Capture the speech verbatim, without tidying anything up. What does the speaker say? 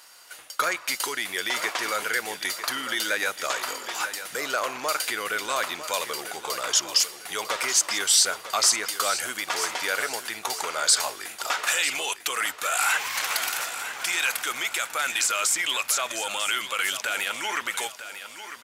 Kaikki kodin ja liiketilan remontit tyylillä ja taidolla. Meillä on markkinoiden laajin palvelukokonaisuus, jonka keskiössä asiakkaan hyvinvointi ja remontin kokonaishallinta. Hei moottoripää! Tiedätkö mikä bändi saa sillat savuamaan ympäriltään ja nurmikko